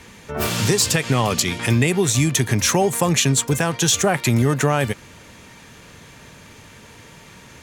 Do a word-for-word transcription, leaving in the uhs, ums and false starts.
This technology enables you to control functions without distracting your driving.